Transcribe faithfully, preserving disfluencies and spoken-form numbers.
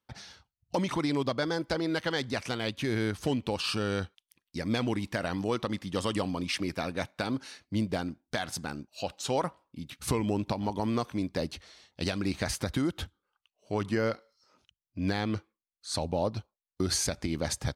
Amikor én oda bementem, én nekem egyetlen egy fontos ilyen memory terem volt, amit így az agyamban ismételgettem, minden percben hatszor, így fölmondtam magamnak, mint egy, egy emlékeztetőt, hogy nem szabad összetéveszthetni